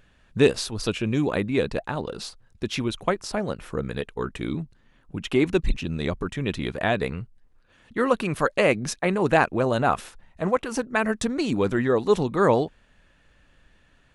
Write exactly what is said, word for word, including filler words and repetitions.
This was such a new idea to Alice that she was quite silent for a minute or two, which gave the pigeon the opportunity of adding, "You're looking for eggs, I know that well enough, and what does it matter to me whether you're a little girl